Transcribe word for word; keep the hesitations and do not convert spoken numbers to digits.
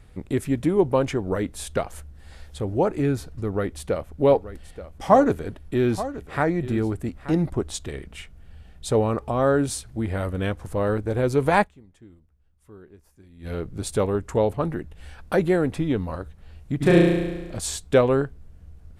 if you do a bunch of right stuff. So what is the right stuff? Well, right stuff. part of it is part of it how you is deal with the input stage. So on ours, we have an amplifier that has a vacuum tube for it's the, uh, the Stellar twelve hundred. I guarantee you, Mark, you take a Stellar